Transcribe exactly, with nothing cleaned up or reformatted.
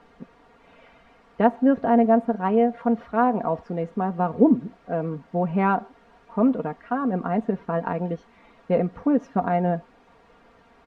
Das wirft eine ganze Reihe von Fragen auf. Zunächst mal, warum? Ähm, woher kommt oder kam im Einzelfall eigentlich der Impuls für eine